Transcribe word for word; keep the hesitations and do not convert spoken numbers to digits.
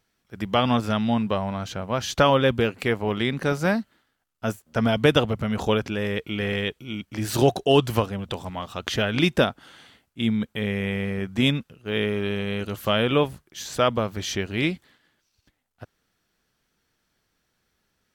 ודיברנו על זה המון בעונה שעברה, שאתה עולה בהרכב אולין כזה, אז אתה מאבד הרבה פעמים יכולת ל, ל, לזרוק עוד דברים לתוך המערכה. כשעלית עם אה, דין ר, רפאלוב, סבא ושרי,